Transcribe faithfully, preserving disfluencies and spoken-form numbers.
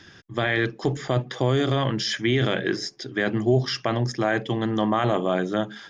Weil Kupfer teurer und schwerer ist, werden Hochspannungsleitungen normalerweise